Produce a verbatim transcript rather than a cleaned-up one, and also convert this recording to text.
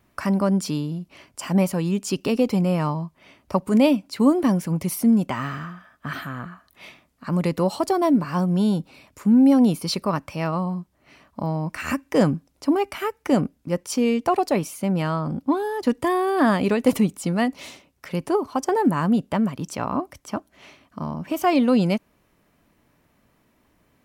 간 건지 잠에서 일찍 깨게 되네요. 덕분에 좋은 방송 듣습니다. 아하, 아무래도 허전한 마음이 분명히 있으실 것 같아요. 어, 가끔, 정말 가끔 며칠 떨어져 있으면 와 좋다 이럴 때도 있지만 그래도 허전한 마음이 있단 말이죠. 그쵸? 어, 회사 일로 인해